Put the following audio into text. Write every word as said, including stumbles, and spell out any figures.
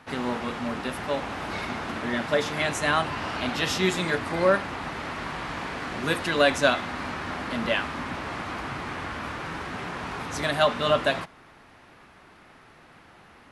Get a little bit more difficult. You're going to place your hands down and just using your core, lift your legs up and down. This is going to help build up that